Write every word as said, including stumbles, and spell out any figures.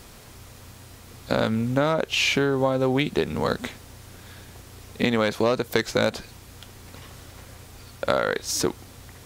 I'm not sure why the wheat didn't work. Anyways, we'll have to fix that. Alright, so